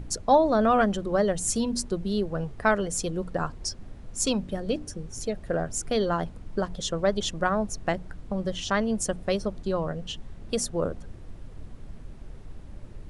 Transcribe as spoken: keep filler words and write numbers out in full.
All an orange dweller seems to be when carelessly looked at. Simply a little, circular, scale-like, blackish or reddish-brown speck on the shining surface of the orange, his world.